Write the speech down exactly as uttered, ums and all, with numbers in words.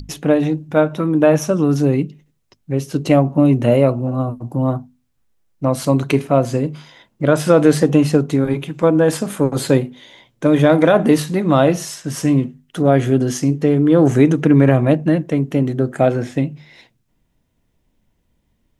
isso pra gente, pra tu me dar essa luz aí. Ver se tu tem alguma ideia, alguma, alguma noção do que fazer. Graças a Deus você tem seu tio aí que pode dar essa força aí. Então já agradeço demais, assim, tua ajuda, assim, ter me ouvido primeiramente, né? Ter entendido o caso assim.